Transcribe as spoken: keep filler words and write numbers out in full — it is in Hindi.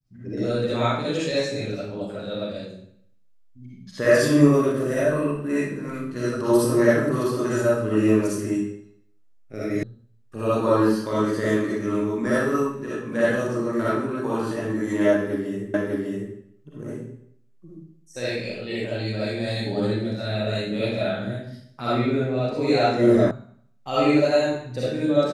अ, दिमाग पे जो स्ट्रेस नहीं रहता बहुत ज्यादा पहले। स्ट्रेस भी नहीं हुआ करता था यार। और अपने अ, जैसे दोस्तों के ना दोस्तों के साथ बढ़िया मस्ती करी। हम्म। थोड़ा कॉलेज कॉलेज टाइम के दिनों को मेरे को तो जब बैठा होता था दिमाग में, मेरे कॉलेज टाइम के दिन याद कर लिए भाई। सही कह रहे हो, लिटरली भाई मैंने कॉलेज में इतना ज्यादा एंजॉय करा है मैंने। अभी भी मैं बात को याद करता हूँ। अभी पता है जब भी मैं बात